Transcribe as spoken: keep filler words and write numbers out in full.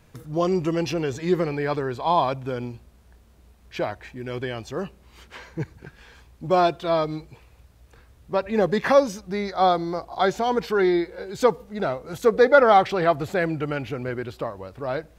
If one dimension is even and the other is odd, then check, you know the answer. but um, but you know, because the um, isometry, so you know, so they better actually have the same dimension maybe to start with, right?